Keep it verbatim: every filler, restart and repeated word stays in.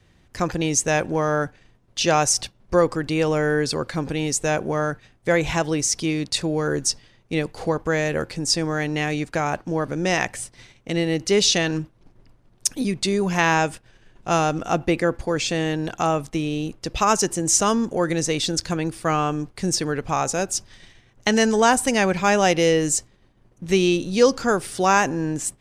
companies that were just broker-dealers or companies that were very heavily skewed towards, you know, corporate or consumer, and now you've got more of a mix. And in addition, you do have um, a bigger portion of the deposits in some organizations coming from consumer deposits. And then the last thing I would highlight is the yield curve flattens.